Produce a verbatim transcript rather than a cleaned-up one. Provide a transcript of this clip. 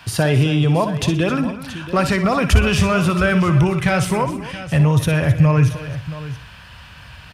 Say here your mob to Delhi. I'd like to acknowledge traditional owners of the land we broadcast from and also acknowledge